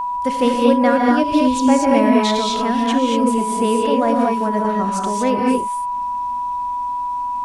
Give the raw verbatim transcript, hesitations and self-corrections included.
The fate would not be appeased by the marriage till Count Julius had saved the life of one of the hostile race.